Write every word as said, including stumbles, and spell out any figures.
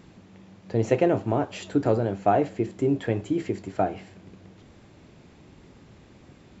twenty second of March two thousand and five fifteen twenty fifty five